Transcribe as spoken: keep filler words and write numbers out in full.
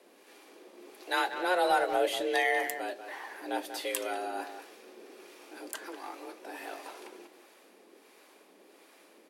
Not not a lot of motion there, but enough to, uh, oh, come on, what the hell?